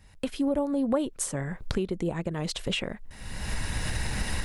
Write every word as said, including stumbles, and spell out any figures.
"If you would only wait, sir," pleaded the agonized Fisher.